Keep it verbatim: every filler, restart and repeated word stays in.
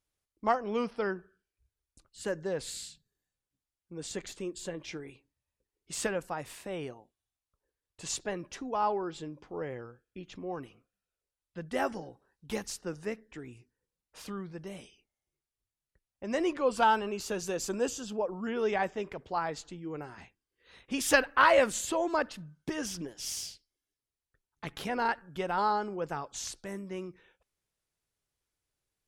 Martin Luther said this in the sixteenth century. He said, if I fail to spend two hours in prayer each morning, the devil gets the victory through the day. And then he goes on and he says this, and this is what really I think applies to you and I. He said, I have so much business, I cannot get on without spending